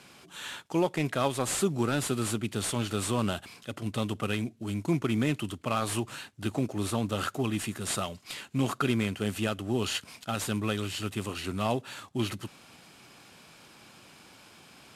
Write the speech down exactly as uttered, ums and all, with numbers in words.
coloca em causa a segurança das habitações da zona, apontando para o incumprimento de prazo de conclusão da requalificação. No requerimento enviado hoje à Assembleia Legislativa Regional, os deputados